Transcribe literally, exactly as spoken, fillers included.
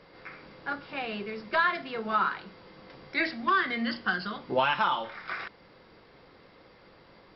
Okay, there's got to be a Y. There's one in this puzzle. Wow.